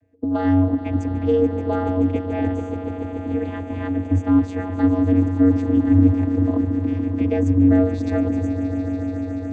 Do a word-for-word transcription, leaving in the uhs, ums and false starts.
low, and to be low in this, you would have to have a testosterone level that is virtually undetectable. It doesn't grow as children.